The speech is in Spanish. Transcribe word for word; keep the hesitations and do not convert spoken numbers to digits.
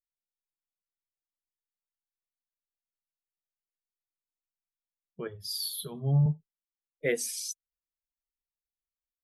Pues sumo es